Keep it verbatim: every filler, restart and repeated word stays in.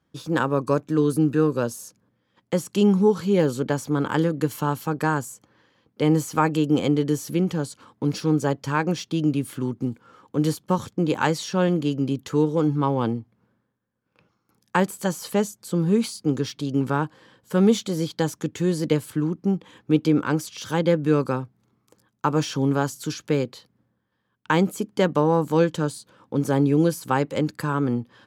aber gottlosen Bürgers. Es ging hoch her, so dass man alle Gefahr vergaß, denn es war gegen Ende des Winters und schon seit Tagen stiegen die Fluten und es pochten die Eisschollen gegen die Tore und Mauern. Als das Fest zum Höchsten gestiegen war, vermischte sich das Getöse der Fluten mit dem Angstschrei der Bürger. Aber schon war es zu spät. Einzig der Bauer Wolters und sein junges Weib entkamen,